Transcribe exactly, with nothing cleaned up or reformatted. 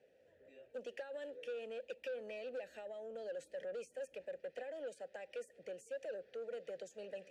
indicaban que en, que en él viajaba uno de los terroristas que perpetraron los ataques del siete de octubre de dos mil veinte.